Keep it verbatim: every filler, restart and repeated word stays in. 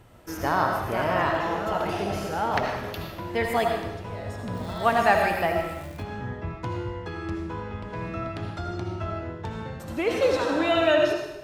Stuff, yeah. Oh, I think so. There's like one of everything. This is really, really